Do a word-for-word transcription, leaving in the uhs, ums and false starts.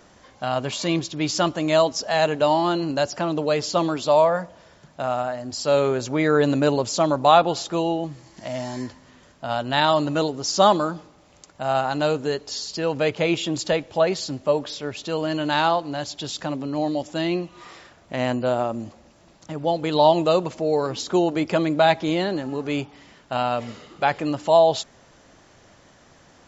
Uh, there seems to be something else added on. That's kind of the way summers are. Uh, and so as we are in the middle of summer Bible school and uh, now in the middle of the summer, uh, I know that still vacations take place and folks are still in and out, and that's just kind of a normal thing. And um, it won't be long, though, before school will be coming back in, and we'll be uh, back in the fall.